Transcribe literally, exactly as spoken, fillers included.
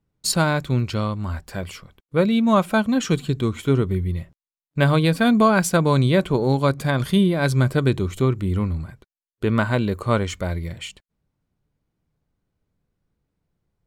ساعت اونجا معطل شد ولی موفق نشد که دکتر رو ببینه. نهایتاً با عصبانیت و اوقات تلخی از مطب دکتر بیرون اومد. به محل کارش برگشت.